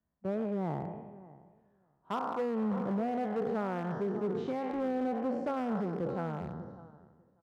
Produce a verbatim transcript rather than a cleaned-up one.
Yeah. Hawkins, the man of the times, is the champion of the signs of the times.